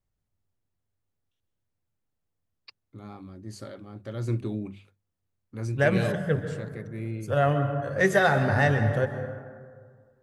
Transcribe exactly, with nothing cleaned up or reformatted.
لا، ما دي ص... ما انت لازم تقول، لازم لا مش تجاوب، مش فاكر. فاكر دي. اسأل عن المعالم طيب.